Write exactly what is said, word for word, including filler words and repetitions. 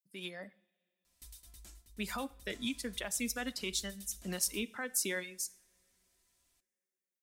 of the year. We hope that each of Jesse's meditations in this eight-part series